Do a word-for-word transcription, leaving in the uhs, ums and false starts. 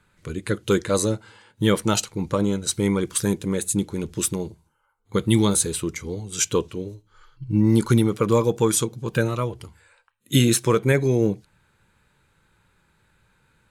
пари. Както той каза, ние в нашата компания не сме имали последните месеци никой напуснал, което никога не се е случило, защото никой не ме предлагал по-високо платена работа. И според него